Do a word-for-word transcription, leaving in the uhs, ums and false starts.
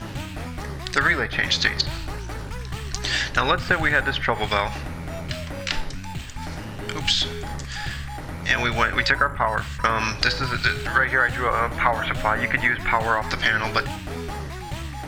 the relay change states. Now let's say we had this trouble bell. Oops. And we went, we took our power from, this is, right here I drew a power supply. You could use power off the panel, but